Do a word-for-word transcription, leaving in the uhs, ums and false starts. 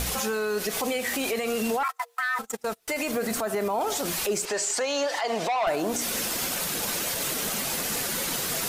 Je, des premiers cris éléments, cette œuvre terrible du troisième ange. Is to seal and bind